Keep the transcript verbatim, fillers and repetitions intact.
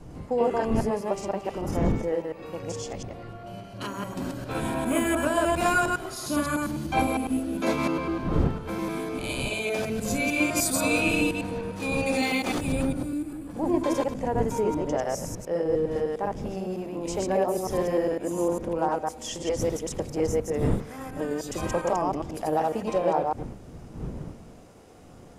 Påkaknąć właśnie takie koncerty, jakieś szczęście. Głównie to jest taki tradycyjny jazz, yy, taki sięgający nurtu lat trzydziestych, czterdziestych, yy, czyli początki Ella Fitzgeralda.